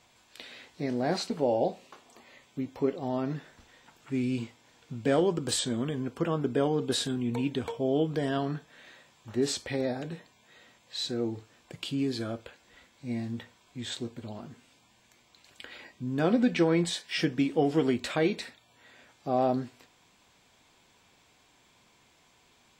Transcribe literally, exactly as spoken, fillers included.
And last of all, we put on the bell of the bassoon. And to put on the bell of the bassoon, you need to hold down this pad so the key is up and you slip it on. None of the joints should be overly tight. Um,